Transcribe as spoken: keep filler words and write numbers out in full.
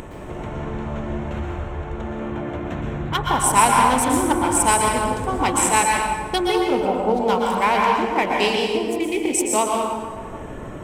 A passagem na semana passada do Tufão Maissara também provocou o naufrágio do cargueiro com Felipe Stock.